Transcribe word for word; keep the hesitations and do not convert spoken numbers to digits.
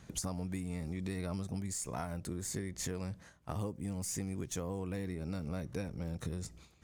So I'm gonna be in, you dig? I'm just gonna be sliding through the city, chilling. I hope you don't see me with your old lady or nothing like that, man, cause